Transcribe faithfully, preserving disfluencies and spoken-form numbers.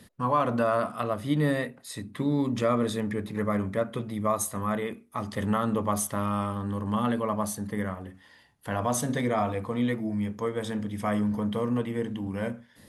Ma guarda, alla fine se tu già per esempio ti prepari un piatto di pasta, magari alternando pasta normale con la pasta integrale, fai la pasta integrale con i legumi e poi per esempio ti fai un contorno di verdure,